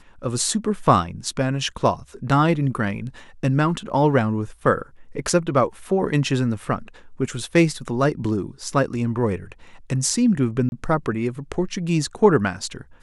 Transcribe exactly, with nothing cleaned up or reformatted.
of a superfine Spanish cloth dyed in grain and mounted all round with fur, except about four inches in the front, which was faced with light blue, slightly embroidered, and seemed to have been the property of a Portuguese quartermaster,